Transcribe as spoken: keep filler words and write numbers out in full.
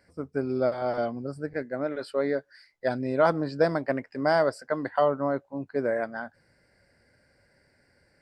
المدرسة دي كانت جميلة شوية. يعني الواحد مش دايما كان اجتماعي، بس كان بيحاول ان هو يكون كده يعني.